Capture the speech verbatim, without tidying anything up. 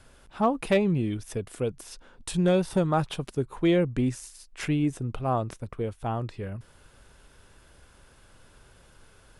"How came you," said Fritz, "to know so much of the queer beasts, trees, and plants that we have found here?"